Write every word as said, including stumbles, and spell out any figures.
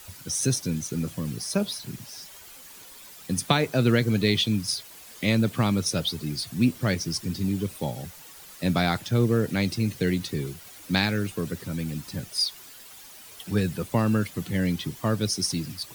assistance in the form of subsidies. In spite of the recommendations and the promised subsidies, wheat prices continued to fall, and by October nineteen thirty-two, matters were becoming intense, with the farmers preparing to harvest the season's